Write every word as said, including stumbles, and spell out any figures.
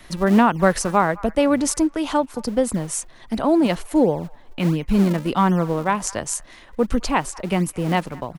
were not works of art, but they were distinctly helpful to business, and only a fool, in the opinion of the Honorable Erastus, would protest against the inevitable.